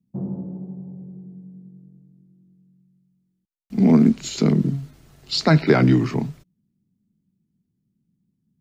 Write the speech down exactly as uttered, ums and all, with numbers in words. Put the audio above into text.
Well, it's um, slightly unusual.